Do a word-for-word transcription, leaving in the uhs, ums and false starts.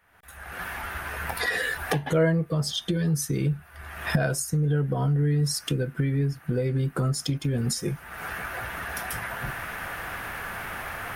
The current constituency has similar boundaries to the previous Blaby constituency.